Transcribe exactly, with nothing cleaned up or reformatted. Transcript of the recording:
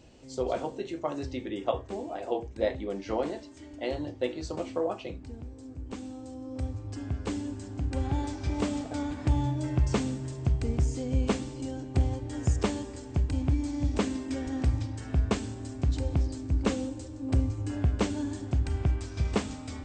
So I hope that you find this D V D helpful. I hope that you enjoy it, and thank you so much for watching.